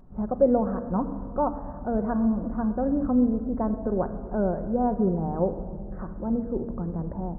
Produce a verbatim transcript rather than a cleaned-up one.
แล้วก็เป็นโลหะเนาะก็เออทางทางเจ้าหน้าที่เขามีวิธีการตรวจเออแยกอยู่แล้วค่ะว่านี่คืออุปกรณ์การแพทย์